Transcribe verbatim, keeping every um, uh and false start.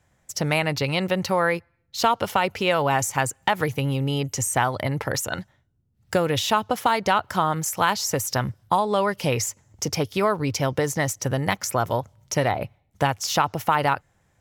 to managing inventory, Shopify P O S has everything you need to sell in person. Go to shopify.com slash system, all lowercase, to take your retail business to the next level today. That's Shopify dot com.